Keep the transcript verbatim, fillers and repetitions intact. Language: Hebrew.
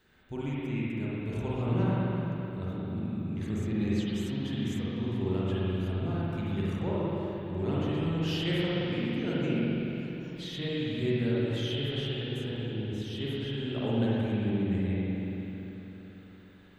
פוליטית, גם בכל רמה, אנחנו נכנסים לאיזשהו סוג של הישרדות בעולם של מלחמה, כביכול, בעולם שיש לנו שפע בלתי רגיל של ידע ושפע של אמצעים, שפע של עונגים למיניהם.